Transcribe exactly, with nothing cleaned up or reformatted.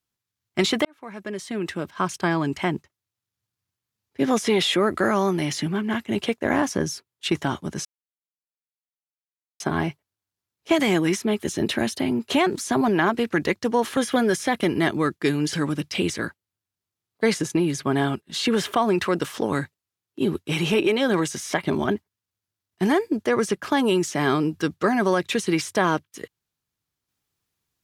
and should therefore have been assumed to have hostile intent. People see a short girl and they assume I'm not going to kick their asses, she thought with a sigh. Can't they at least make this interesting? Can't someone not be predictable? First when the second network goons her with a taser. Grace's knees went out. She was falling toward the floor. You idiot, you knew there was a second one. And then there was a clanging sound. The burn of electricity stopped.